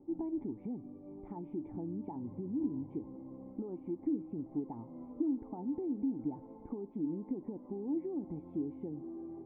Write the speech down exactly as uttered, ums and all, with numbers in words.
班主任，他是成长引领者，落实个性辅导，用团队力量托举一个个薄弱的学生。